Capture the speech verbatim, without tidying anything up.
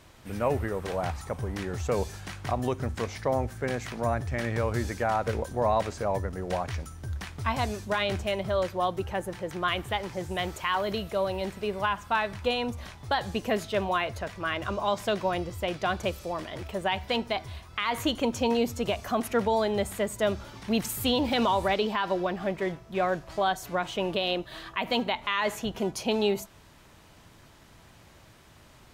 to know here over the last couple of years. So I'm looking for a strong finish from Ryan Tannehill. He's a guy that we're obviously all going to be watching. I had Ryan Tannehill as well because of his mindset and his mentality going into these last five games, but because Jim Wyatt took mine, I'm also going to say D'Onta Foreman, because I think that as he continues to get comfortable in this system, we've seen him already have a one hundred yard plus rushing game. I think that as he continues